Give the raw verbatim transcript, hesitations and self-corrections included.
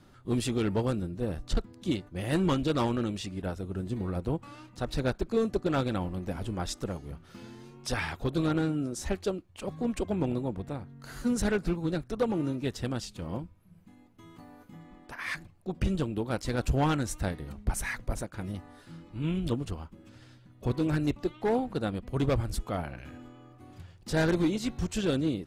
음식을 먹었는데 첫 끼 맨 먼저 나오는 음식이라서 그런지 몰라도 잡채가 뜨끈뜨끈하게 나오는데 아주 맛있더라고요. 자, 고등어는 살 좀 조금 조금 먹는 것보다 큰 살을 들고 그냥 뜯어 먹는 게 제 맛이죠. 딱 굽힌 정도가 제가 좋아하는 스타일이에요. 바삭바삭하니 음 너무 좋아. 고등어 한 입 뜯고 그 다음에 보리밥 한 숟갈. 자, 그리고 이 집 부추전이